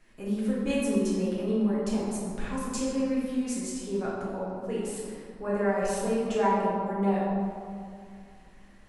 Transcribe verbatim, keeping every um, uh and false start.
and he forbids me to make any more attempts and positively refuses to give up the gold fleece, whether I slay the dragon or no.